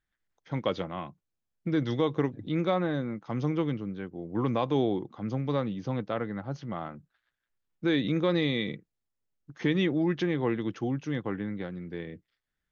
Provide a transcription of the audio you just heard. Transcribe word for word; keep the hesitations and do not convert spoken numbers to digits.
평가잖아. 근데 누가 그렇게 인간은 감성적인 존재고 물론 나도 감성보다는 이성에 따르기는 하지만 근데 인간이 괜히 우울증에 걸리고 조울증에 걸리는 게 아닌데